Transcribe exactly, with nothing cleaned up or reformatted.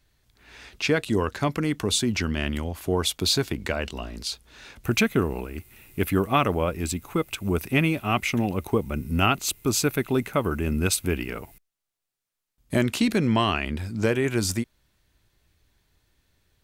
Check your company procedure manual for specific guidelines, particularly if your Ottawa is equipped with any optional equipment not specifically covered in this video. And keep in mind that it is the